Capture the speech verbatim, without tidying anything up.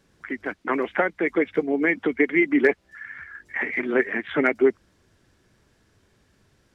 nonostante questo momento terribile, sono a due